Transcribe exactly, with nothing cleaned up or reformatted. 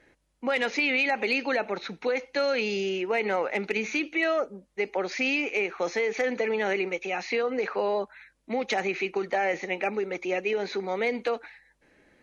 Bueno, sí, vi la película, por supuesto, y bueno, en principio, de por sí, eh, José de Ser, en términos de la investigación, dejó muchas dificultades en el campo investigativo en su momento.